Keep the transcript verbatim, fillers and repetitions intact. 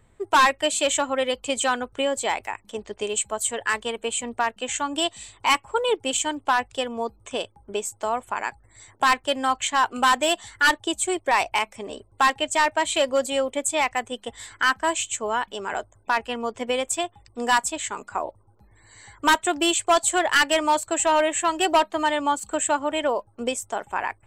Park সে শহরের একটি জনপ্রিয় জায়গা, কিন্তু তিরিশ বছর আগের বেসন পার্কের সঙ্গে এখনের বেসন পার্কের মধ্যে বিস্তর ফারাক। পার্কের নকশা বাদে আর কিছুই প্রায় এক নেই। পার্কের চারপাশে গজিয়ে উঠেছে একাধিক আকাশ ছোঁয়া ইমারত। পার্কের মধ্যে বেড়েছে গাছের সংখ্যাও। মাত্র বিশ বছর আগের মস্কো শহরের সঙ্গে বর্তমানের মস্কো শহরেরও বিস্তর ফারাক।